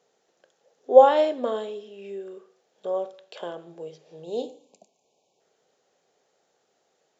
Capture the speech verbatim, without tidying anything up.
Why might you not come with me?